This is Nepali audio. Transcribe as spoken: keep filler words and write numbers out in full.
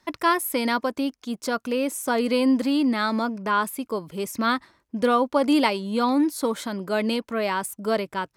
विराटका सेनापति किचकले सैरिन्ध्री नामक दासीको भेषमा द्रौपदीलाई यौन शोषण गर्ने प्रयास गरेका